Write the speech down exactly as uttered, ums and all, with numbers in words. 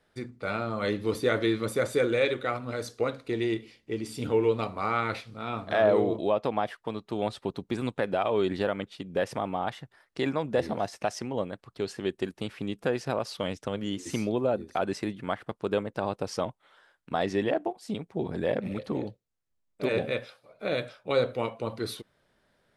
Então, aí você, às vezes, você acelera e o carro não responde porque ele, ele se enrolou na marcha. Não, não, É, o, eu. o automático, quando tu, vamos supor, tu pisa no pedal, ele geralmente desce uma marcha, que ele não desce uma marcha, Isso, você tá simulando, né? Porque o C V T ele tem infinitas relações, então ele isso, simula a isso. a descida de marcha para poder aumentar a rotação. Mas ele é bonzinho, pô, ele é muito, muito bom. É, é, é. Olha, para uma pessoa.